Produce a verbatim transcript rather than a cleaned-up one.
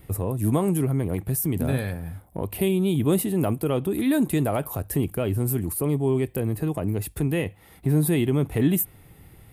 그래서 유망주를 한 명 영입했습니다. 네. 어, 케인이 이번 시즌 남더라도 일 년 뒤에 나갈 것 같으니까 이 선수를 육성해보겠다는 태도가 아닌가 싶은데 이 선수의 이름은 벨리스